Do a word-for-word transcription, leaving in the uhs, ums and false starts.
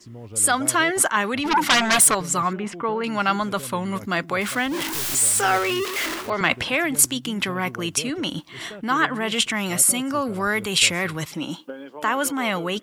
Sometimes I would even find myself zombie scrolling when I'm on the phone with my boyfriend. Sorry. Or my parents speaking directly to me, not registering a single word they shared with me. That was my awakening.